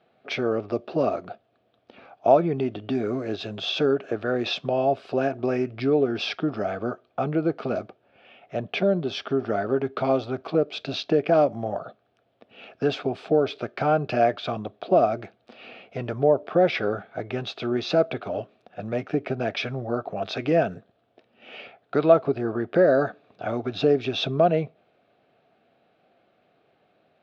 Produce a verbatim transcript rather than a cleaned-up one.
manufacture of the plug. All you need to do is insert a very small flat blade jeweler's screwdriver under the clip and turn the screwdriver to cause the clips to stick out more. This will force the contacts on the plug into more pressure against the receptacle and make the connection work once again. Good luck with your repair. I hope it saves you some money.